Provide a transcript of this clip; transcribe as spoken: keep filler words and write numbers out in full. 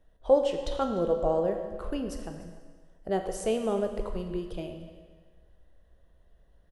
"Hold your tongue, little baller, the Queen's coming." And at the same moment the Queen Bee came.